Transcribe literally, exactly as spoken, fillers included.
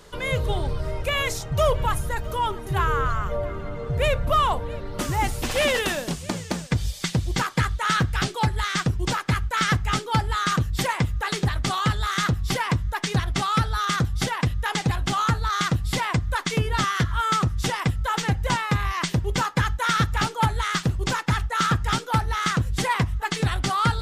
Amigo, que estupa se contra! Pipo, let's get it! O tatata cangola, o tatata cangola, che, tá linda argola, che, tá tira argola, che, tá mete argola, che, tá tira, ah, che, tá mete. O tatata cangola, o tatata cangola, che, tá tira argola.